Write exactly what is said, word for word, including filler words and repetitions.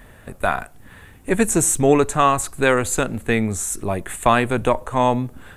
like that. If it's a smaller task, there are certain things like Fiverr dot com